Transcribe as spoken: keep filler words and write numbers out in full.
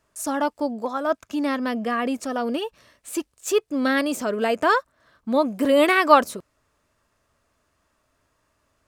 सडकको गलत किनारमा गाडी चलाउने शिक्षित मानिसहरूलाई त म घृणा गर्छु।